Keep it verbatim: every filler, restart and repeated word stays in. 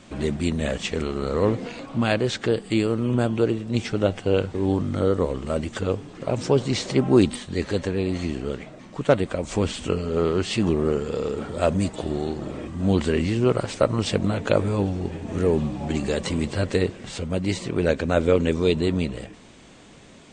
De bine acel rol, mai ales că eu nu mi-am dorit niciodată un rol, adică am fost distribuit de către regizori. Cu toate că am fost, sigur, amic cu mulți regizori, asta nu însemna că aveau vreo obligativitate să mă distribui dacă n-aveau nevoie de mine.